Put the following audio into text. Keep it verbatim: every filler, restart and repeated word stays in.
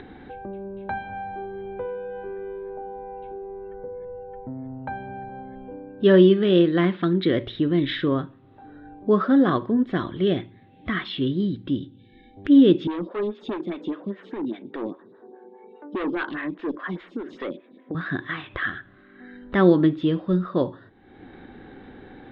有一位来访者提问说，我和老公早恋，大学异地，毕业结婚，现在结婚四年多，有个儿子快四岁，我很爱他，但我们结婚后